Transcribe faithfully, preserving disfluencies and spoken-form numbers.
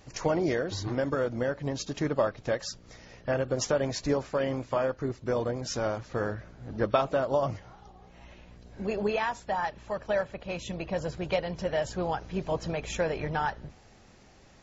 twenty years, mm-hmm. a member of the American Institute of Architects, and have been studying steel frame fireproof buildings uh, for about that long. We, we asked that for clarification because as we get into this, we want people to make sure that you're not